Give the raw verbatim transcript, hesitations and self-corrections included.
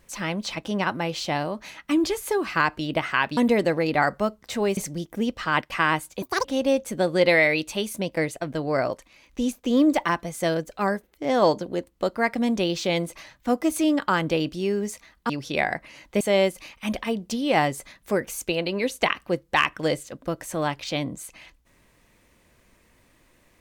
time checking out my show. I'm just so happy to have you Under the Radar Book Choice weekly podcast is dedicated to the literary tastemakers of the world. These themed episodes are filled with book recommendations focusing on debuts you hear. This is and ideas for expanding your stack with backlist book selections.